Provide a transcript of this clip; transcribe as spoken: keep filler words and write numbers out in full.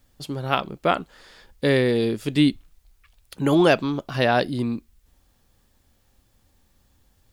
som man har med børn. Øh, fordi nogle af dem har jeg i en